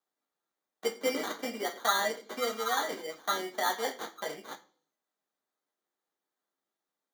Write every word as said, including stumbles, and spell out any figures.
The finish can be applied to a variety of fine fabrics, prints,